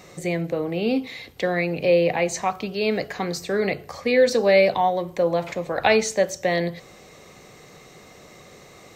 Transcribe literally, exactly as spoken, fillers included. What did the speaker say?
Zamboni during a ice hockey game. It comes through and it clears away all of the leftover ice that's been